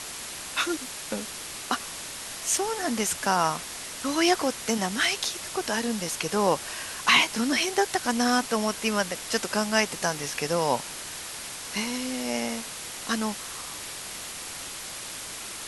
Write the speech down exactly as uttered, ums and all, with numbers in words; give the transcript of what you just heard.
うん。あ、そうなんですか。洞爺湖って名前聞いたことあるんですけど、あれ、どの辺だったかなと思って今ねちょっと考えてたんですけど、へえ、あの、